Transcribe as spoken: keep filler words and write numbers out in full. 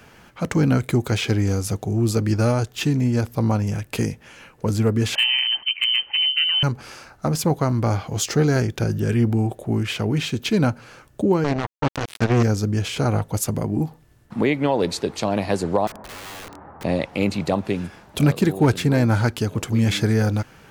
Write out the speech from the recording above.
hatua inayokiuka sheria za kuuza bidhaa chini ya thamani yake. Waziri wa biashara amesema kwamba Australia itajaribu kushawishi China kuwa inafuata sheria za biashara kwa sababu we acknowledge that China has a right uh, anti-dumping. Tunakiri kuwa China ina haki ya kutumia sheria na